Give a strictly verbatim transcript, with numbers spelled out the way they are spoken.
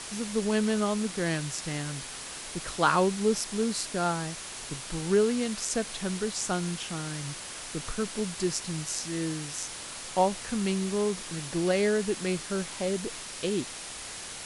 of the women on the grandstand, the cloudless blue sky, the brilliant September sunshine, the purple distances, all commingled in a glare that made her head ache.